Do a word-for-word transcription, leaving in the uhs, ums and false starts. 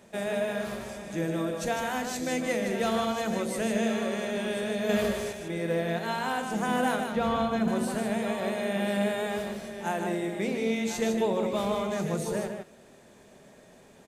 جلو چشم گریان حسین میره از حرم جان حسین، علی میشه قربان حسین.